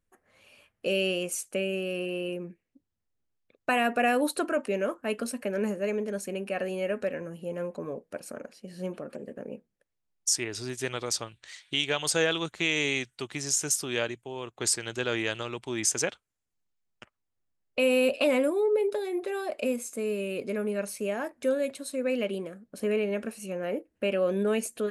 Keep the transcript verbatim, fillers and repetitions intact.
Este, para, para gusto propio, ¿no? Hay cosas que no necesariamente nos tienen que dar dinero, pero nos llenan como personas, y eso es importante también. Sí, eso sí tienes razón. Y digamos, ¿hay algo que tú quisiste estudiar y por cuestiones de la vida no lo pudiste hacer? Eh, en algún momento dentro este, de la universidad, yo de hecho soy bailarina, soy bailarina profesional, pero no estudio